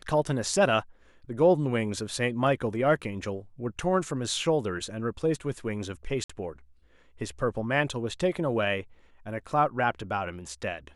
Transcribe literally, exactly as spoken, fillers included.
Caltanissetta, the golden wings of Saint Michael the Archangel, were torn from his shoulders and replaced with wings of pasteboard. His purple mantle was taken away, and a clout wrapped about him instead.